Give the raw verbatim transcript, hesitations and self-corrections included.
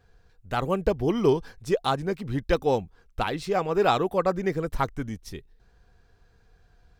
দারোয়ানটা বলল যে আজ নাকি ভিড়টা কম, তাই সে আমাদের আরও কটা দিন এখানে থাকতে দিচ্ছে।